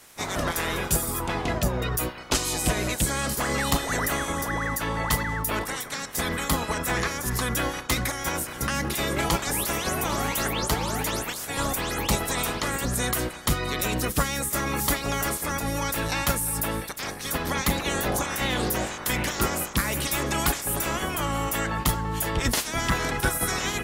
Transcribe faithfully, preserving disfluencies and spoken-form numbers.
She say it's hard for me, you know, but I got to do what I have to do because I can't do this alone. I feel it ain't worth it. You need to find something or someone else to occupy your time because I can't do this no more. It's hard to say